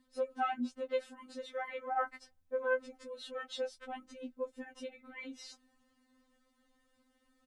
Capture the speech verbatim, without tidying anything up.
Sometimes the difference is very marked, amounting to as much as twenty or thirty degrees.